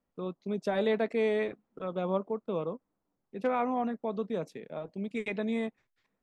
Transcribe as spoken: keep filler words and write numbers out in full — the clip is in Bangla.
তো তুমি চাইলে এটাকে আহ, ব্যবহার করতে পারো। এছাড়া আরো অনেক পদ্ধতি আছে। আহ, তুমি কি এটা নিয়ে